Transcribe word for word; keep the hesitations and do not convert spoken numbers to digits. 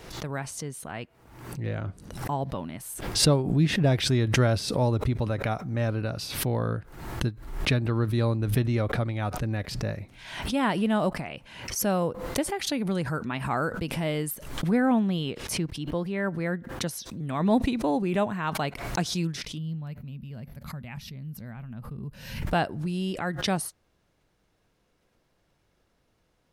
The rest is like, yeah, all bonus. So we should actually address all the people that got mad at us for the gender reveal and the video coming out the next day. Yeah, you know, okay. So this actually really hurt my heart because we're only two people here. We're just normal people. We don't have like a huge team like maybe like the Kardashians or I don't know who, but we are just